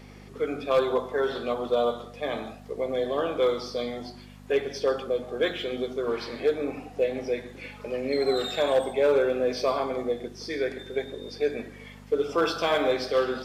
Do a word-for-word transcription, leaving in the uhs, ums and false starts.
couldn't tell you what pairs of numbers add up to ten. But when they learned those things, they could start to make predictions. If there were some hidden things, they, and they knew there were ten altogether, and they saw how many they could see, they could predict what was hidden. For the first time, they started